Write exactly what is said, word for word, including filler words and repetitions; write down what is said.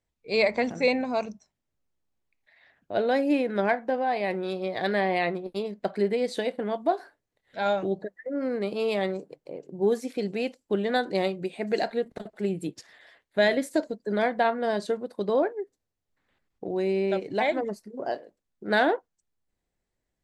ايه اكلت ايه النهارده؟ والله النهارده بقى يعني انا يعني ايه تقليديه شويه في المطبخ. اه. وكمان ايه يعني جوزي في البيت كلنا يعني بيحب الاكل التقليدي. فلسه كنت النهارده عامله شوربه خضار طب ولحمه حلو. مسلوقه. نعم.